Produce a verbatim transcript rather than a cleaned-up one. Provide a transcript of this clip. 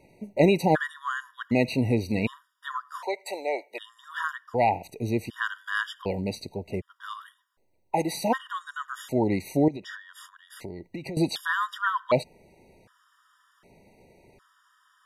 Anytime anyone would mention his name, they were quick to note that he knew how to graft as if he had a magical or mystical capability. I decided on the number forty for the tree of forty fruit because it's found throughout West